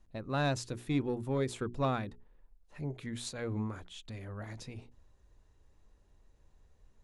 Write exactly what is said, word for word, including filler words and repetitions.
At last a feeble voice replied, "Thank you so much, dear Ratty."